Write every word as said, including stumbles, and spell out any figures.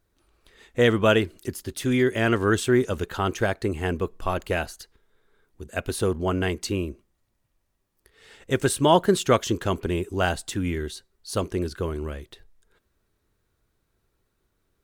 Hey everybody, it's the two-year anniversary of the Contracting Handbook podcast with episode one nineteen. If a small construction company lasts two years, something is going right.